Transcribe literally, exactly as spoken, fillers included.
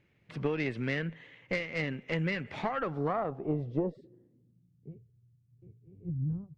responsibility as men. And, and, and man, part of love is just, it, it, it's not